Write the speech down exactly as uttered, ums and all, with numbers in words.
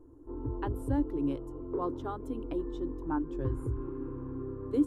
and circling it while chanting ancient mantras. This